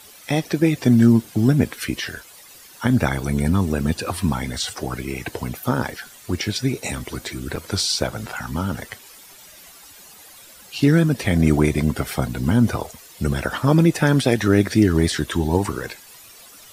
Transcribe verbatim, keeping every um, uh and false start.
Activate the new limit feature. I'm dialing in a limit of minus forty-eight point five, which is the amplitude of the seventh harmonic. Here I'm attenuating the fundamental, no matter how many times I drag the eraser tool over it.